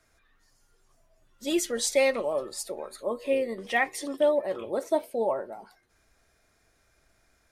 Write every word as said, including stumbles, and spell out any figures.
These were standalone stores located in Jacksonville and Litha, Florida.